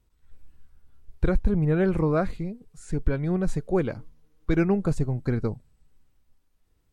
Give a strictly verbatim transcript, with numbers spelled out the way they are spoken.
Tras terminar el rodaje, se planeó una secuela, pero nunca se concretó.